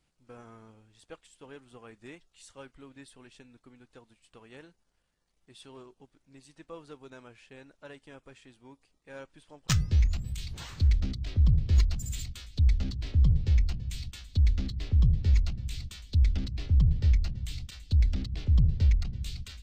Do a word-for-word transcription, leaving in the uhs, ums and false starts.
Ben, j'espère que ce tutoriel vous aura aidé, qui sera uploadé sur les chaînes communautaires de tutoriels. Et sur, n'hésitez pas à vous abonner à ma chaîne, à liker ma page Facebook et à la plus prochaine.